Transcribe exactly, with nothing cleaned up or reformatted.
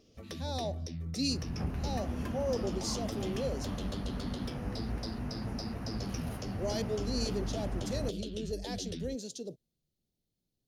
how deep, how horrible the suffering is. Where I believe in chapter ten of Hebrews, it actually brings us to the